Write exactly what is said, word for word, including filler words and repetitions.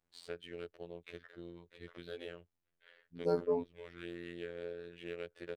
Ça a duré pendant quelques quelques années, hein. Donc D'accord. malheureusement, j'ai, heu, j'ai raté la